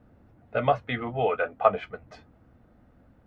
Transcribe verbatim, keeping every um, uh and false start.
There must be reward and punishment.